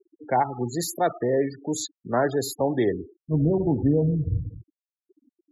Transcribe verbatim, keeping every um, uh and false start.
cargos estratégicos na gestão dele. No meu governo,